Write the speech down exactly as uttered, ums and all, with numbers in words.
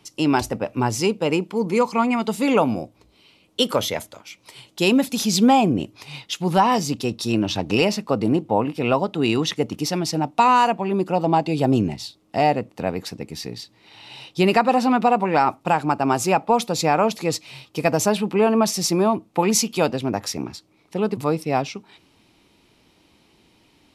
Είμαστε μαζί περίπου δύο χρόνια με το φίλο μου. είκοσι αυτός. Και είμαι ευτυχισμένη. Σπουδάζει και εκείνος Αγγλία σε κοντινή πόλη και λόγω του ιού συγκατοικήσαμε σε ένα πάρα πολύ μικρό δωμάτιο για μήνες. Έρε, τι τραβήξατε κι εσείς. Γενικά περάσαμε πάρα πολλά πράγματα μαζί, απόσταση, αρρώστιες και καταστάσεις που πλέον είμαστε σε σημείο πολύ οικειότητες μεταξύ μας. Θέλω τη βοήθειά σου